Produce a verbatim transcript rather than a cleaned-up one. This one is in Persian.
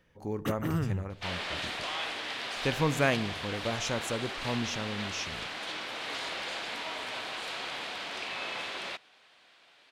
گربه‌م کنار پام خوابیده. تلفن زنگ میخوره. وحشت زده پا میشم و میشینم.